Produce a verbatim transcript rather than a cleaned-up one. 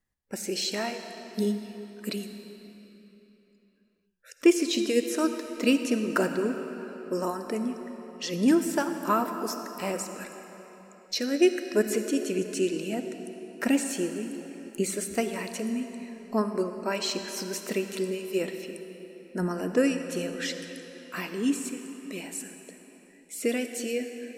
Посвящаю Нине Грин. В тысяча девятьсот третьем году в Лондоне женился Август Эсборн. Человек двадцати девяти лет, красивый и состоятельный, он был пайщик судостроительной верфи, на молодой девушке Алисе Безант, сироте,